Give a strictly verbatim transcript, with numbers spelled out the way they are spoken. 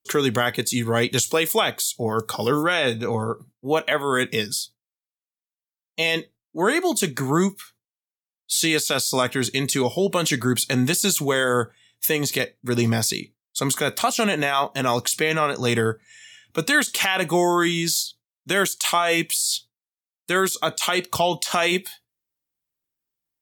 curly brackets, you write display flex or color red or whatever it is. And we're able to group C S S selectors into a whole bunch of groups, and this is where things get really messy. So I'm just going to touch on it now, and I'll expand on it later. But there's categories, there's types, there's a type called type.